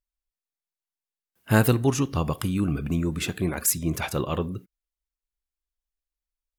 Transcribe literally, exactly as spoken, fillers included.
هذا البرج الطابقي المبني بشكل عكسي تحت الأرض